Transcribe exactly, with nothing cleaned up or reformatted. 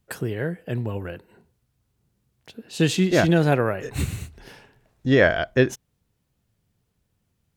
clear and well written. So she yeah. she knows how to write. Yeah, it's